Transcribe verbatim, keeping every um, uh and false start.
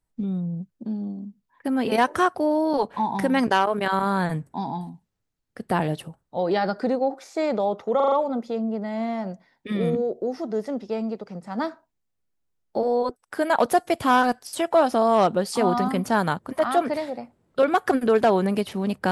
음. 음, 그러면 그리고, 예약하고 어, 어, 금액 나오면 어, 어. 그때 알려줘. 어, 야, 나 그리고 혹시 너 돌아오는 비행기는 음. 오, 오후 늦은 비행기도 괜찮아? 어, 그날 어차피 다 쉴 거여서 몇 시에 오든 아, 괜찮아. 근데 아, 좀 그래, 그래. 놀 만큼 놀다 오는 게 좋으니까.